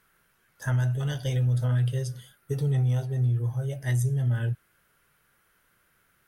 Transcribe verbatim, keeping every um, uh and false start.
تمدن غیرمتمرکز بدون نیاز به نیروهای عظیم مردم